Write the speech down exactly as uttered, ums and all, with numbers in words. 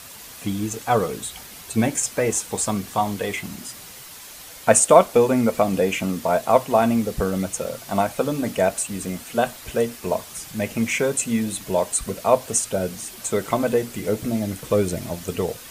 these arrows to make space for some foundations. I start building the foundation by outlining the perimeter, and I fill in the gaps using flat plate blocks, making sure to use blocks without the studs to accommodate the opening and closing of the door.